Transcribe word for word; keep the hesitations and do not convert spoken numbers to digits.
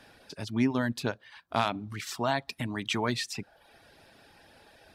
As we learn to um, reflect and rejoice together.